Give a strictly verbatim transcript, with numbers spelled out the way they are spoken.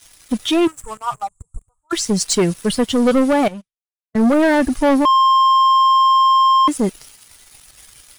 But James will not like to put the horses to for such a little way. And where are the poor horses? Is it?